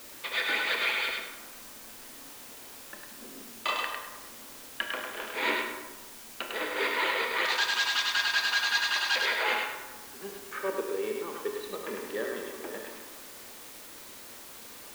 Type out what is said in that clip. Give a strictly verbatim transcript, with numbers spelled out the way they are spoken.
That's probably enough. It's not going to go anywhere.